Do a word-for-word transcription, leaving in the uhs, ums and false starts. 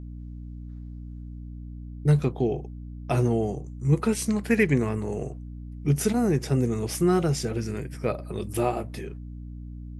なんかこう、あの、昔のテレビのあの、映らないチャンネルの砂嵐あるじゃないですか。あの、ザーっていう。